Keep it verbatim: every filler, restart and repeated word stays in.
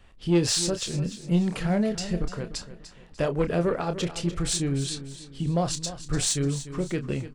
He is such an incarnate hypocrite that whatever object he pursues, he must pursue crookedly.